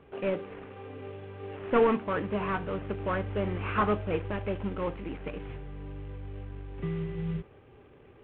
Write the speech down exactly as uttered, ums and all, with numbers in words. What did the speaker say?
it's so important to have those supports and have a place that they can go to be safe.